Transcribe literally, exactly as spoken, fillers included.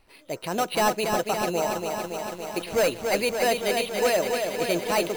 They cannot charge me for the fucking war. It's free. Every person in this world is entitled